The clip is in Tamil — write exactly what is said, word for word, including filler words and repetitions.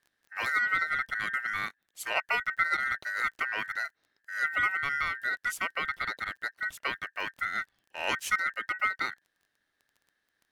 சாப்பாடு